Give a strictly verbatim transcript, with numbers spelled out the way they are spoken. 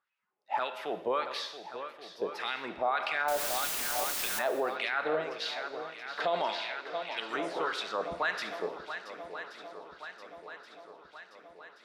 helpful books, to timely podcasts, to network gatherings. Come on, the resources are plentiful.